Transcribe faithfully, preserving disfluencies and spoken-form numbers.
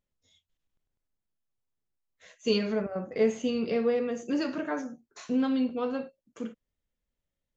Sim, é verdade. É assim, eu é mas mas eu por acaso não me incomoda, porque